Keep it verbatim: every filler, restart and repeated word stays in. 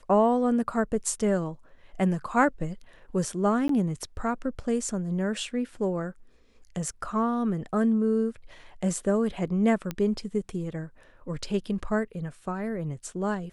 all on the carpet still, and the carpet was lying in its proper place on the nursery floor, as calm and unmoved as though it had never been to the theater or taken part in a fire in its life.